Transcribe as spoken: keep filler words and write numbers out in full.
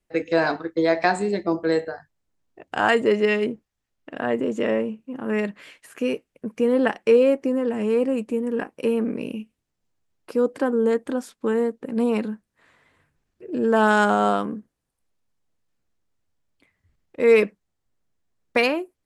te quedan, porque ya casi se completa. Ay, ay, ay. Ay, ay, ay. A ver, es que tiene la E, tiene la R y tiene la M. ¿Qué otras letras puede tener? La eh, P.